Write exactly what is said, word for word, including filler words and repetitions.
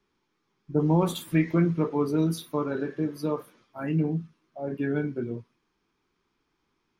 The most frequent proposals for relatives of Ainu are given below.